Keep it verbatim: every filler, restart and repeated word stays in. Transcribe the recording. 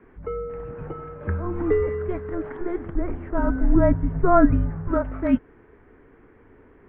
Come on, let's get those legs, let's travel where the sun is, let's say.